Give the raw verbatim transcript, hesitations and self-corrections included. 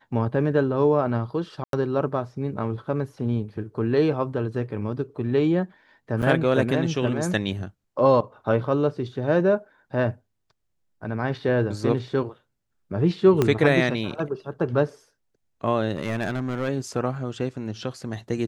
معتمدة اللي هو أنا هخش هقعد الأربع سنين أو الخمس سنين في الكلية، هفضل أذاكر مواد الكلية. تمام خارجة ولا كأن تمام شغل تمام. مستنيها. اه هيخلص الشهادة. ها، أنا معايا الشهادة، فين بالظبط. الشغل؟ مفيش شغل، والفكرة محدش يعني، هيشغلك بشهادتك بس. اه يعني انا من رأيي الصراحة وشايف ان الشخص محتاج